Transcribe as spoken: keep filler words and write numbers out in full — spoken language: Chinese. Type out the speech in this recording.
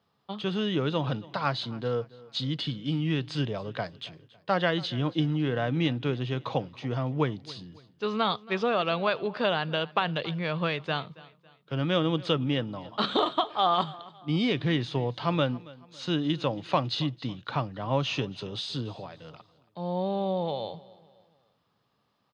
就是有一种很大型的集体音乐治疗的感觉，大家一起用音乐来面对这些恐惧和未知。就是那种，比如说有人为乌克兰的办的音乐会这样，可能没有那么正面哦。啊，你也可以说他们是一种放弃抵抗，然后选择释怀的啦。哦。